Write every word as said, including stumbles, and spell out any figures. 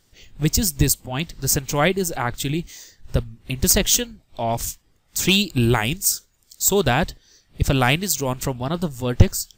which is this point. The centroid is actually the intersection of three lines, so that if a line is drawn from one of the vertex